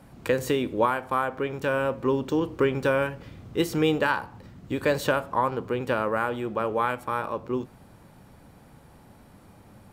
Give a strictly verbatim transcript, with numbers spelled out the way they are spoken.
can see Wi-Fi printer, Bluetooth printer. It means that you can search on the printer around you by Wi-Fi or Bluetooth.